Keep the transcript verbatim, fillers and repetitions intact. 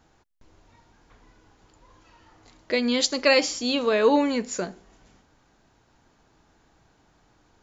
конечно красивая умница